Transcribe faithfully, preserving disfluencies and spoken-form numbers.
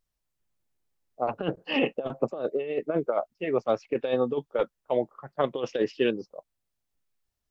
あ、やっぱさ、えーなんか、慶吾さん試験体のどっか科目かちゃんとしたりしてるんですか？